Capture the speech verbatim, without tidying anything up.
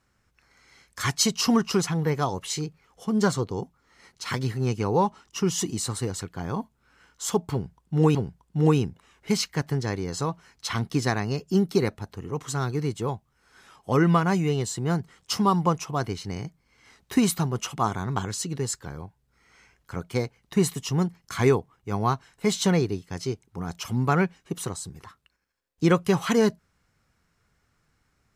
같이 춤을 출 상대가 없이 혼자서도 자기 흥에 겨워 출 수 있어서였을까요? 소풍, 모임, 모임, 회식 같은 자리에서 장기자랑의 인기 레파토리로 부상하게 되죠. 얼마나 유행했으면 춤 한번 춰봐 대신에 트위스트 한번 춰봐라는 말을 쓰기도 했을까요? 그렇게 트위스트 춤은 가요, 영화, 패션에 이르기까지 문화 전반을 휩쓸었습니다. 이렇게 화려했